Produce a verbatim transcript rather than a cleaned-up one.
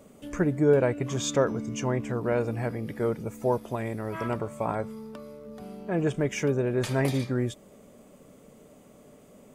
pretty good, I could just start with the jointer rather than having to go to the four plane or the number five. And just make sure that it is ninety degrees.